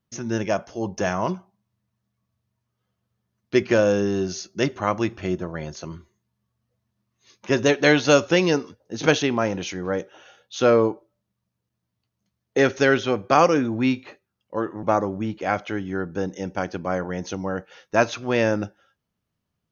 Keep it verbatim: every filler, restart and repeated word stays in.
and then it got pulled down because they probably paid the ransom. Because there, there's a thing, in, especially in my industry, right? So if there's about a week or about a week after you've been impacted by a ransomware, that's when